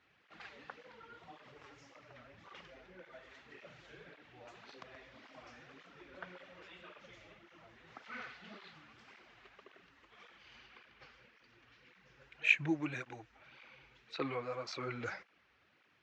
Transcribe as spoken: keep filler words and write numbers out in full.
شبوب الهبوب، صلوا على رسول الله.